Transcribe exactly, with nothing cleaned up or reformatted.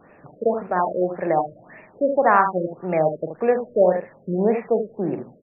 vruchtbaar overleg gisteravond met het cluster Nieuwste Team.